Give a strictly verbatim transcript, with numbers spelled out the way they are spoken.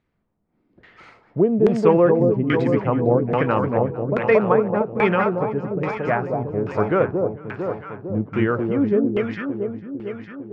Wind and solar continue to become more economical, but they might not be enough to displace gas and coal for good. Nuclear fusion